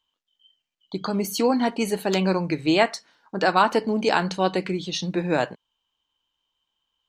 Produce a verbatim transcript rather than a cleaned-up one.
Die Kommission hat diese Verlängerung gewährt und erwartet nun die Antwort der griechischen Behörden.